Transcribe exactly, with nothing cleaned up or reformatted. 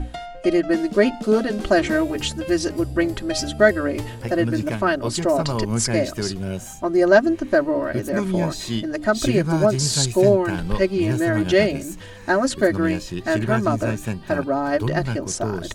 It had been the great good and pleasure which the visit would bring to Missus Gregory that had been the final straw to tip the scales. On the eleventh of February, therefore, in the company of the once scorned Peggy and Mary Jane, Alice Gregory and her mother had arrived at Hillside.